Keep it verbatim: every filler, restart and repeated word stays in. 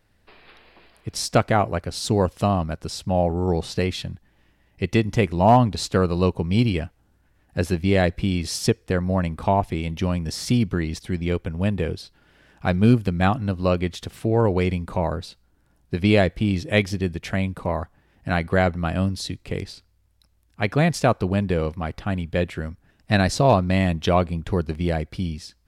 It stuck out like a sore thumb at the small rural station. It didn't take long to stir the local media. As the V I Ps sipped their morning coffee, enjoying the sea breeze through the open windows, I moved the mountain of luggage to four awaiting cars. The V I Ps exited the train car, and I grabbed my own suitcase. I glanced out the window of my tiny bedroom, and I saw a man jogging toward the V I Ps.